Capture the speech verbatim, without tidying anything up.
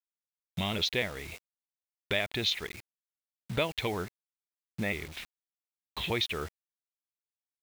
monastery, baptistry, bell tower, nave, cloister.